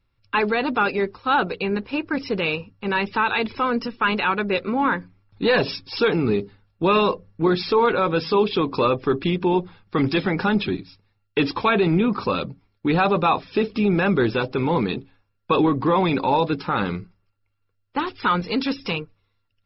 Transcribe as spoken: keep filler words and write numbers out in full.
I read about your club in the paper today, and I thought I'd phone to find out a bit more. Yes, certainly. Well, we're sort of a social club for people from different countries. It's quite a new club. We have about fifty members at the moment, but we're growing all the time. That sounds interesting.